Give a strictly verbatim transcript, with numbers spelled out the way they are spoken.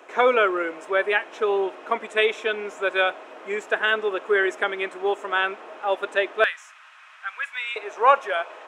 colo rooms where the actual computations that are used to handle the queries coming into Wolfram Alpha take place. And with me is Roger,